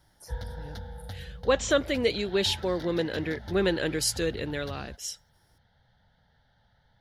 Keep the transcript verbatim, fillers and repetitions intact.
What's something that you wish more women under women understood in their lives?